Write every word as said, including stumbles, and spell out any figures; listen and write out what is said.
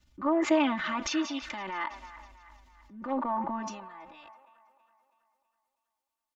午前はちじから午後ごじまで